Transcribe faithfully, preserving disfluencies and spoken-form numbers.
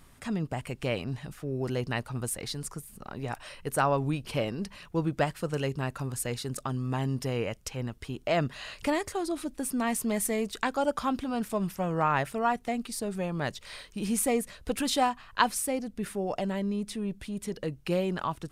coming back again for Late Night Conversations because, uh, yeah, it's our weekend. We'll be back for the Late Night Conversations on Monday at ten p.m. Can I close off with this nice message? I got a compliment from Farai. Farai, thank you so very much. He, he says, Patricia, I've said it before and I need to repeat it again after